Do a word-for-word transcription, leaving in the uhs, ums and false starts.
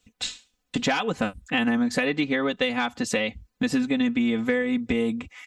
to chat with them, and I'm excited to hear what they have to say. This is going to be a very big